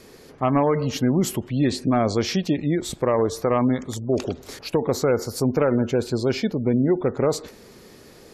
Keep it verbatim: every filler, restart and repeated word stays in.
Аналогичный выступ есть на защите и с правой стороны сбоку. Что касается центральной части защиты, до нее как раз